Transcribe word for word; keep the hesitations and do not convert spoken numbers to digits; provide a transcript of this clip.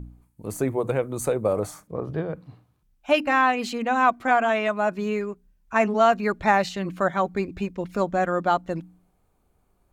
Let's see what they have to say about us. Let's do it. Hey guys, you know how proud I am of you. I love your passion for helping people feel better about them.